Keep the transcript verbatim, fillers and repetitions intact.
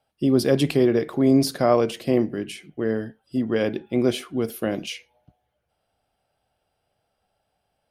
He was educated at Queen's College, Cambridge, where he read English with French.